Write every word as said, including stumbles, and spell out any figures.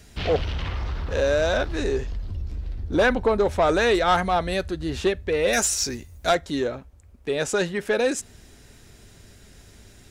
Oh, é, vi. Lembra quando eu falei armamento de G P S? Aqui, ó. Tem essas diferenças.